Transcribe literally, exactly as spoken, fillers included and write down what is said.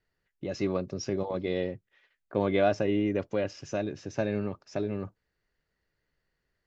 Y así, pues entonces como que, como que vas ahí, después se sale, se salen unos, salen unos